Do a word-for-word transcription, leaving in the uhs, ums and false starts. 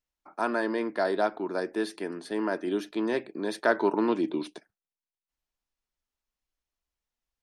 Ana-hemenka irakur daitezkeen zenbait iruzkinek neskak urrundu dituzte.